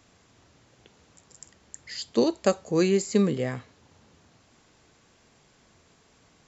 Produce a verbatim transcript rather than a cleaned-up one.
что такое земля